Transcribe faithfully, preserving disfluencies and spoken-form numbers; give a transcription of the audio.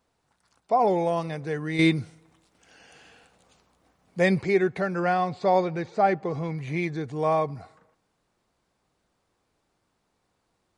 Follow along as they read. Then Peter turned around, saw the disciple whom Jesus loved,